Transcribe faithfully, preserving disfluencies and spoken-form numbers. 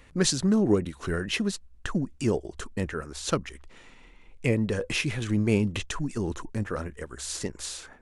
Missus Milroy declared she was too ill to enter on the subject, and uh, she has remained too ill to enter on it ever since.